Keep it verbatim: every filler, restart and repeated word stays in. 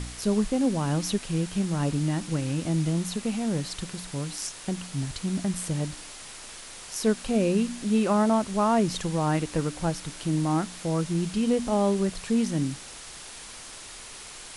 So within a while Sir Kay came riding that way, and then Sir Gaheris took his horse and met him and said, Sir Kay, ye are not wise to ride at the request of King Mark, for he dealeth all with treason.